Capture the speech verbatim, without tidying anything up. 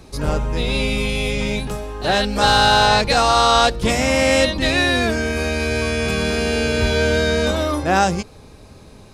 Nothing that my God can do. Now he